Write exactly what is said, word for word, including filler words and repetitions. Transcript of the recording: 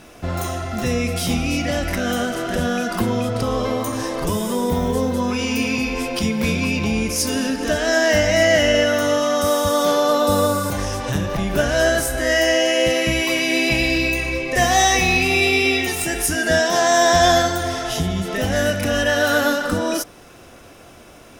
できなかったことこの想い君に伝えよう Happy birthday 大切な日だからこそ